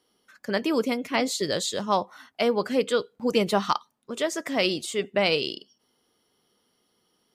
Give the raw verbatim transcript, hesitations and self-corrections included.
可能第五天开始的时候，诶我可以就护垫就好，我觉得是可以去被